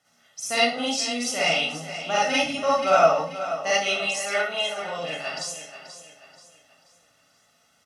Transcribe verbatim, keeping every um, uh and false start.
Send me to you, saying, Let my people go, that they may serve me in the wilderness.